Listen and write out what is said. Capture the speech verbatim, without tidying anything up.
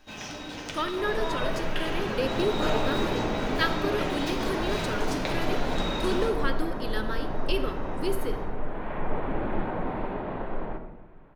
କନ୍ନଡ଼ ଚଳଚ୍ଚିତ୍ରରେ ଡେବ୍ୟୁ କରିବା ପରେ ତାଙ୍କର ଉଲ୍ଲେଖନୀୟ ଚଳଚ୍ଚିତ୍ରରେ ଥୁଲୁଭାଧୁ ଇଲାମାଇ ଏବଂ ହ୍ୱିସିଲ୍ ।